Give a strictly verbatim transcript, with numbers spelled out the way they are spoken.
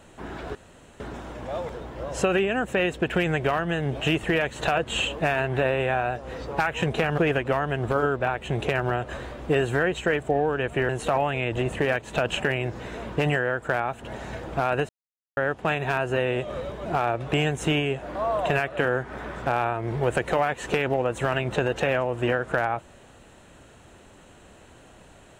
So the interface between the Garmin G three X Touch and a uh, action camera, the Garmin Verb action camera, is very straightforward if you're installing a G three X touchscreen in your aircraft. Uh, this airplane has a uh, B N C connector um, with a coax cable that's running to the tail of the aircraft.